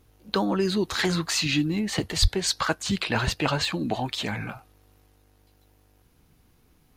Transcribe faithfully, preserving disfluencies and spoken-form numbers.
Dans les eaux très oxygénées, cette espèce pratique la respiration branchiale.